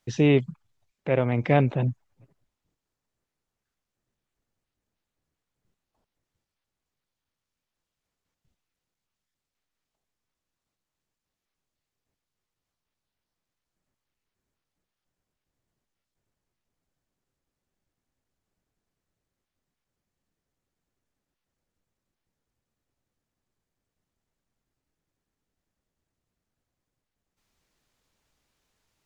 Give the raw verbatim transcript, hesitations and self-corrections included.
Sí, pero me encantan.